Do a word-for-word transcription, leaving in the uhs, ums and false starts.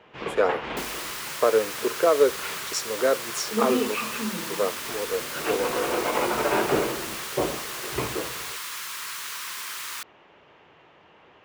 ofiarą. Parę turkawek czy smogardic albo dwa młode szkoły.